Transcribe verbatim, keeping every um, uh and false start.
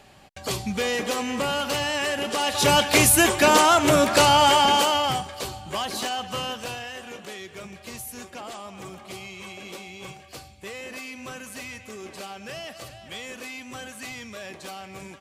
बेगम बगैर बादशाह किस काम का, बादशाह बगैर बेगम किस काम की। तेरी मर्जी तू जाने, मेरी मर्जी मैं जानूं।